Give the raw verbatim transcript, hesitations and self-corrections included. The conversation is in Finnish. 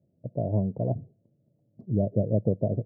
tai hankala. Ja, ja, ja tota,